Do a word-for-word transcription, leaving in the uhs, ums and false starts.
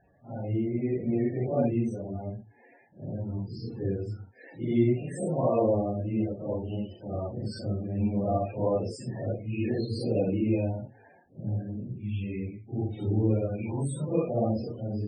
aí meio que equalizam, né? É, com certeza. E o que você falaria para alguém que está pensando em morar fora, assim, cara, de assessoria, de cultura, de como se comportar nessa transição?